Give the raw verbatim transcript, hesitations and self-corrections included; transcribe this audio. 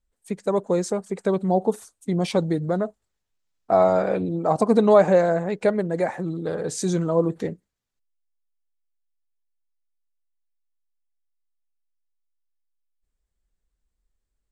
في كتابه كويسه، في كتابه موقف، في مشهد بيتبنى. آه، اعتقد ان هو هي- هيكمل نجاح ال- السيزون الاول والتاني.